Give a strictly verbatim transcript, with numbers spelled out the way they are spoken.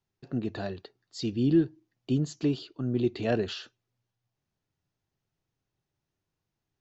geteilt: zivil, dienstlich und militärisch.